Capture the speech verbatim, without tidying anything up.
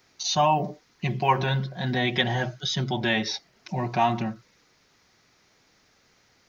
so important and they can have simple days or a counter.